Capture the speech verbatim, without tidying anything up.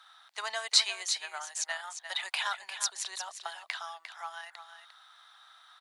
There were no tears in her eyes now, but her countenance was lit up by a calm pride.